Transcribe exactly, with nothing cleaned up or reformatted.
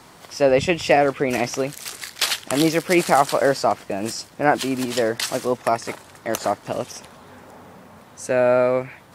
So they should shatter pretty nicely. And these are pretty powerful airsoft guns. They're not B B, they're like little plastic airsoft pellets. So